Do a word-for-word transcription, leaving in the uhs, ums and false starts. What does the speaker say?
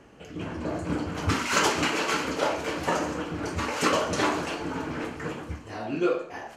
Now look at